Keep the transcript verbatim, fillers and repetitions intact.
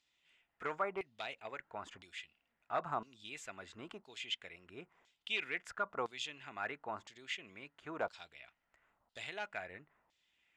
Provided by our constitution. अब हम ये समझने की कोशिश करेंगे कि रिट्स का प्रोविज़न हमारे कॉन्स्टिट्यूशन में क्यों रखा गया। पहला कारण,